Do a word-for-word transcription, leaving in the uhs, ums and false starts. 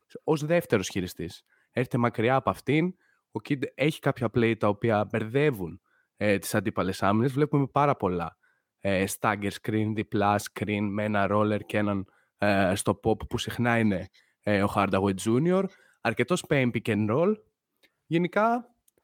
ως δεύτερος χειριστής. Έρχεται μακριά από αυτήν. Ο Kidd έχει κάποια play τα οποία μπερδεύουν ε, τις αντίπαλες άμυνες. Βλέπουμε πάρα πολλά ε, stagger screen, διπλά screen με ένα roller και έναν ε, στο pop που συχνά είναι ε, ο Hardaway Junior. Αρκετός paint pick and roll. Γενικά